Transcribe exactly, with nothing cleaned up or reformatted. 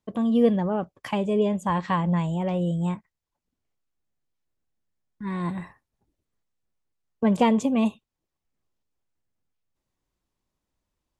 ก็ต้องยื่นแต่ว่าแบบใครจะเรียนสาขาไหนอะไรอย่างเงี้ยอ่าเหมือนกันใช่ไหม